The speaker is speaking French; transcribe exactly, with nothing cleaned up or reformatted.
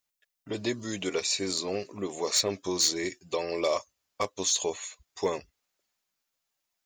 Le début de la saison le voit s'imposer dans la '.